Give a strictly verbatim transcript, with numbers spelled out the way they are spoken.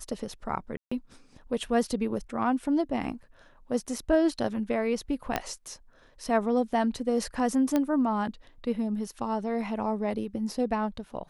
of his property, which was to be withdrawn from the bank, was disposed of in various bequests, several of them to those cousins in Vermont to whom his father had already been so bountiful.